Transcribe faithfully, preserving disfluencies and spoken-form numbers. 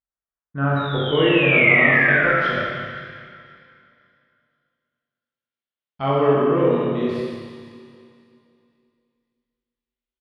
Náš pokoj je nad vámi, Otče. Our room is